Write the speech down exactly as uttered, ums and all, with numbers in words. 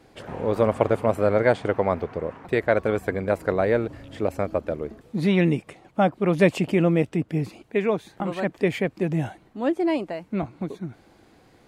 O zonă foarte frumoasă de alergat și recomand tuturor. Fiecare trebuie să se gândească la el și la sănătatea lui. Zilnic. Fac vreo zece kilometri pe zi. Pe jos. Am șaptezeci și șapte de ani. Mulți înainte? Nu, mulțumesc.